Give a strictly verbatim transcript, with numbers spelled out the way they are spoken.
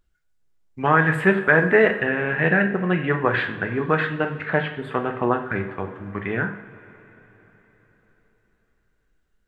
Maalesef ben de e, herhalde buna yılbaşında, yılbaşından birkaç gün sonra falan kayıt oldum buraya.